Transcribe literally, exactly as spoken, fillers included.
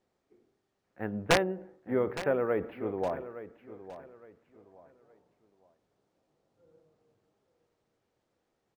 And then you accelerate through the Y.